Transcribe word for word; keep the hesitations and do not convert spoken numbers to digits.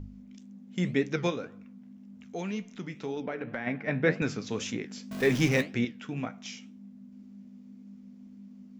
He bit the bullet, only to be told by the bank and business associates that he had paid too much.